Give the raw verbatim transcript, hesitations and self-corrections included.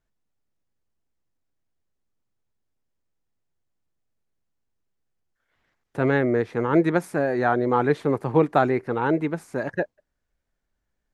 تمام ماشي. انا عندي بس يعني معلش انا طولت عليك، انا عندي بس اخر